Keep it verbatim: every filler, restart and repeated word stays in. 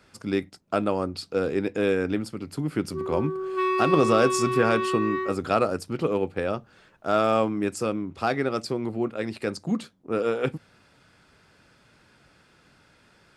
ausgelegt, andauernd äh, äh, Lebensmittel zugeführt zu bekommen. Andererseits sind wir halt schon, also gerade als Mitteleuropäer, ähm, jetzt ein paar Generationen gewohnt, eigentlich ganz gut äh,